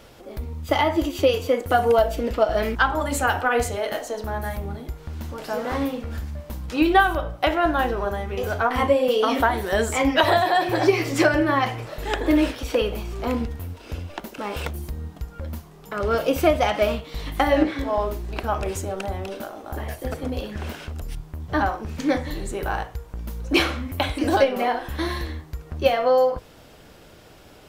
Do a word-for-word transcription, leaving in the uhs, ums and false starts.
So as you can see, it says Bubble Works in the bottom. I bought this like bracelet that says my name on it. What's your name? You know what, everyone knows what my name is. I'm, Abby. I'm famous. And it's just on like, I don't know if you can see this. Um, like, oh well, it says Abby. Um, well, you can't really see on there either. Like, let's zoom it in. Oh, you can see that. Zoom out. Yeah, well.